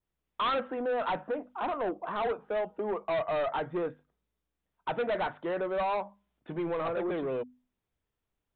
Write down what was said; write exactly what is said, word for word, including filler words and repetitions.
honestly, man, I think, I don't know how it fell through, or, or I just, I think I got scared of it all, to be one hundred with you. Really...